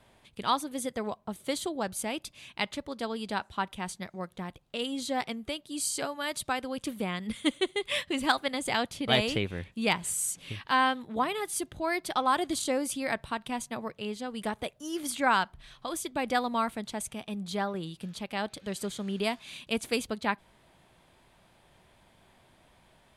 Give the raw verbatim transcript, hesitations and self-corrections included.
You can also visit their official website at w w w dot podcast network dot asia. And thank you so much, by the way, to Van, who's helping us out today. Lifesaver. Yes. Um, why not support a lot of the shows here at Podcast Network Asia? We got the Eavesdrop, hosted by Delamar, Francesca, and Jelly. You can check out their social media. It's Facebook, Jack.